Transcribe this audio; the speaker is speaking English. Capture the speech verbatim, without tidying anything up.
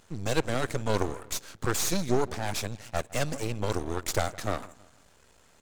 Mid-America Motorworks. Pursue your passion at M A motorworks dot com.